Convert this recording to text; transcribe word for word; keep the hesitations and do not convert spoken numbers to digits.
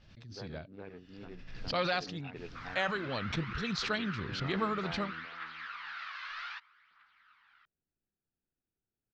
I can see that. So I was asking everyone, complete strangers, have you ever heard of the term